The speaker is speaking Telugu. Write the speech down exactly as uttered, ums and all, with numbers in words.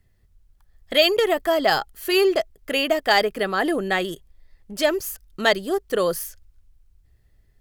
రెండు రకాల ఫీల్డ్ క్రీడా కార్యక్రమాలు ఉన్నాయి, జంప్స్ మరియు త్రోస్.